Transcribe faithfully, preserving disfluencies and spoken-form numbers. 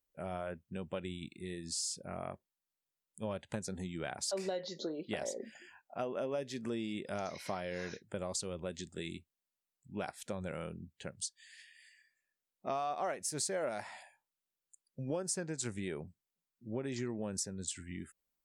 uh, nobody is, uh, well, it depends on who you ask. Allegedly fired. Yes. Uh, allegedly uh, fired, but also allegedly left on their own terms. Uh, all right. So, Sarah, one sentence review. What is your one sentence review?